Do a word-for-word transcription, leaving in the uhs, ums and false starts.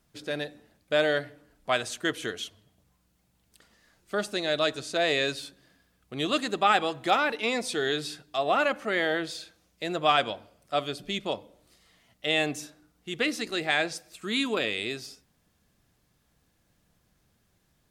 understand it better by the Scriptures. First thing I'd like to say is, when you look at the Bible, God answers a lot of prayers in the Bible of his people. And he basically has three ways